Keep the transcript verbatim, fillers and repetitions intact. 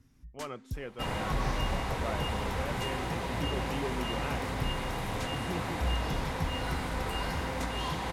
Bueno, sí, entonces...